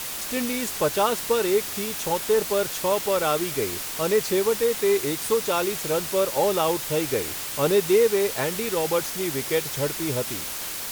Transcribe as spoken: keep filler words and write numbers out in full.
West Indies પચાસ પર એકથી છોત્તેર પર છ પર આવી ગઈ અને છેવટે તે એકસો ચાલીસ રન પર ઓલ આઉટ થઈ ગઈ અને દેવે એન્ડી રોબર્ટ્સની વિકેટ ઝડપી હતી.